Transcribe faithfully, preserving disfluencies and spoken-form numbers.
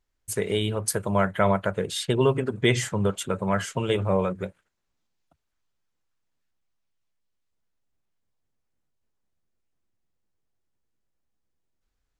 যে এই হচ্ছে তোমার ড্রামাটাতে, সেগুলো কিন্তু বেশ সুন্দর ছিল, তোমার শুনলেই ভালো লাগবে।